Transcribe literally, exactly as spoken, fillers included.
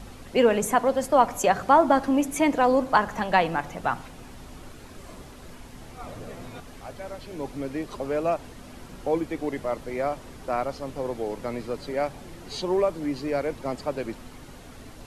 პირველი საპროტესტო აქცია ხვალ ბათუმის ცენტრალურ პარკთან გაიმართება. აჭარაში მოქმედი ყველა პოლიტიკური პარტია და არასამთავრობო ორგანიზაცია სრულად ვიზიარებთ განცხადების